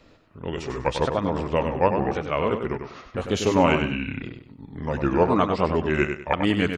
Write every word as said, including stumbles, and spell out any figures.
Lo que suele pasar cuando los resultados no van con los entrenadores, pero es que eso no hay, no hay que dudarlo. Una cosa es lo que a mí me